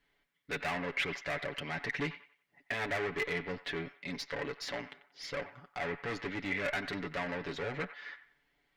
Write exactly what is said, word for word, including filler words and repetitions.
the download should start automatically, and I will be able to install it soon. So I will pause the video here until the download is over,